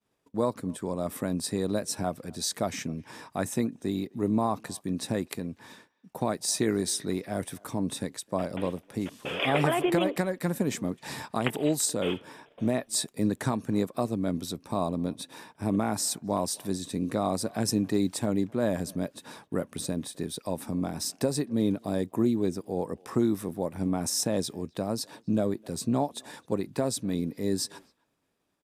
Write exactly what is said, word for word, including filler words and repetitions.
Welcome to all our friends here. Let's have a discussion. I think the remark has been taken quite seriously out of context by a lot of people. I have, well, I can, I, can, I, can I finish a moment? I have also met in the company of other members of Parliament, Hamas, whilst visiting Gaza, as indeed Tony Blair has met representatives of Hamas. Does it mean I agree with or approve of what Hamas says or does? No, it does not. What it does mean is